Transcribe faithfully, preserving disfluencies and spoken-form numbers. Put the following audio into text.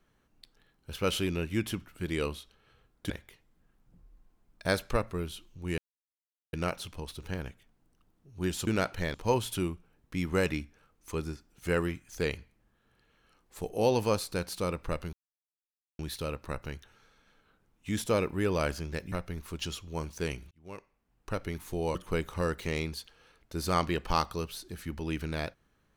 especially in the YouTube videos. As preppers, we are not supposed to panic. We're do not panic. We're supposed to be ready for this very thing. For all of us that started prepping, when we started prepping, you started realizing that you're prepping for just one thing. You weren't prepping for earthquake, hurricanes, the zombie apocalypse, if you believe in that.